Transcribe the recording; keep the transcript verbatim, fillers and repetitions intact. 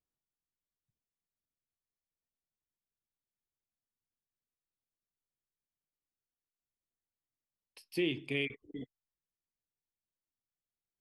Sí, que